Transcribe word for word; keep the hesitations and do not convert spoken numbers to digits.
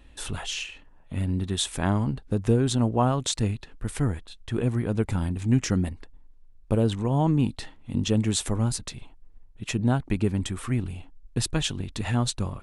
flesh, and it is found that those in a wild state prefer it to every other kind of nutriment. But as raw meat engenders ferocity, it should not be given too freely, especially to house dogs.